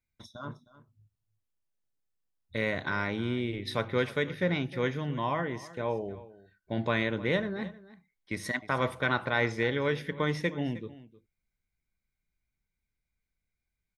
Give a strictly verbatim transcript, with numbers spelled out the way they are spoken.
É, aí, só que hoje foi diferente. Hoje o Norris, que é o companheiro dele, né? Que sempre tava ficando atrás dele, hoje ficou em segundo.